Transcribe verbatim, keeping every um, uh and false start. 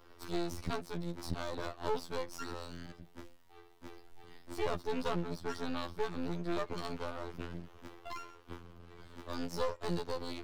Jetzt kannst du die Teile auswechseln. Sieh auf dem Sammlungsbildschirm nach, während die Glocken angehalten. Und so endet der Brief.